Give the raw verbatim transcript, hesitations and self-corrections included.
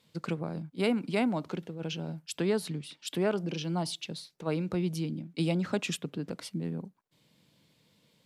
закрываю. Я, им, я ему открыто выражаю, что я злюсь, что я раздражена сейчас твоим поведением. И я не хочу, чтобы ты так себя вел.